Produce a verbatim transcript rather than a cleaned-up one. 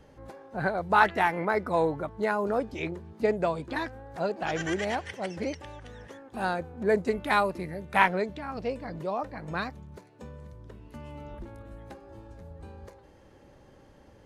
Ba chàng Michael gặp nhau nói chuyện trên đồi cát ở tại Mũi Né, Phan Thiết. À, lên trên cao thì càng lên cao thấy càng gió càng mát.